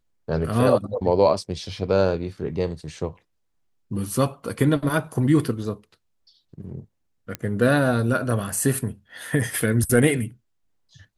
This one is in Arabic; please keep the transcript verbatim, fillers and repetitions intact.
يعني كفايه اه اصلا موضوع قسم الشاشه ده بيفرق جامد في الشغل. بالظبط، اكن معاك كمبيوتر بالظبط. مم. لكن ده لا، ده معسفني فاهم، زنقني.